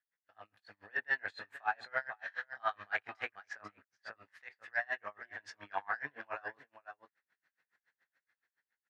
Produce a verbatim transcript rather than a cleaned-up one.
um, some ribbon or some fiber. Um, I can take some some thick thread or even some yarn, and what I will what I will